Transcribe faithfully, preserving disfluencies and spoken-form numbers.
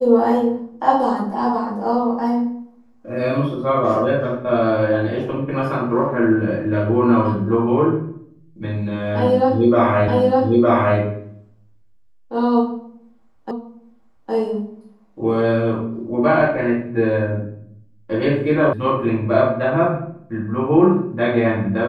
ايوه ايوه، ابعد ابعد، اه ايوه. هي نص ساعة بالعربية، فأنت يعني قشطة ممكن مثلا تروح ال- اللاجونة والبلو هول من آه، من ايوه نويبع عادي، من ايوه، نويبع عادي. اه ايوه. و... وبقى كانت آه، غير كده سنوركلينج بقى في دهب، في البلو هول ده جامد ده.